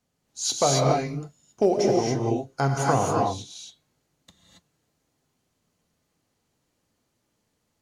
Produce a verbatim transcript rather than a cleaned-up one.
Spain, Portugal, and France.